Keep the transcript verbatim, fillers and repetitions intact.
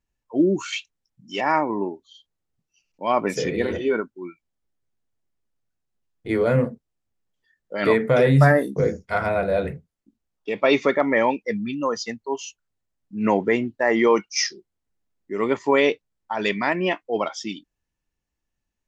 Uf, diablos. Oh, pensé que era Sí. Liverpool. Y bueno, ¿qué Bueno, ¿qué país fue? país, Ajá, dale, dale. qué país fue campeón en mil novecientos noventa y ocho? Yo creo que fue Alemania o Brasil.